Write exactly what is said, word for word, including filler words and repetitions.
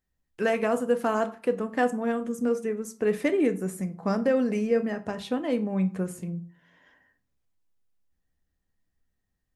Legal você ter falado, porque Dom Casmurro é um dos meus livros preferidos, assim. Quando eu li, eu me apaixonei muito, assim.